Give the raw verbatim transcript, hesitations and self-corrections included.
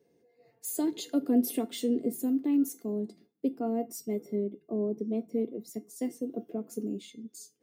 Such a construction is sometimes called Picard's method or the method of successive approximations.